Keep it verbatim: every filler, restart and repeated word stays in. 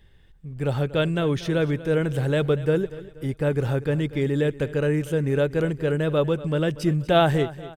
ग्राहकांना उशिरा वितरण झाल्याबद्दल एका ग्राहकाने केलेल्या तक्रारीचं निराकरण करण्याबाबत मला चिंता आहे.